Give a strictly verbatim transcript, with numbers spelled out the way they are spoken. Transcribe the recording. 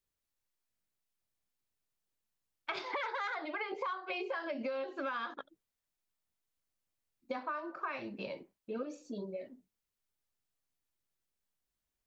你不能唱悲伤的歌是吧？比较欢快一点，流行的。